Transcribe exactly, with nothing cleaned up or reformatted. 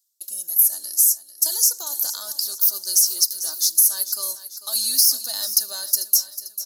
at Sellers. Tell us about the outlook for this year's production cycle. Are you super amped about it?